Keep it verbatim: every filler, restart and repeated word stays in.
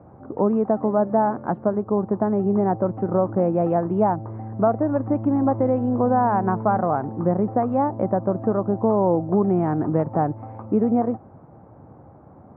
horietako bat da aspaldiko urtetan egin den Tortxurrok jaialdia. Ba, urtez bertze ekimen bat ere egingo da Nafarroan, Berrizaia eta Tortxurrokeko gunean bertan. Iruñerri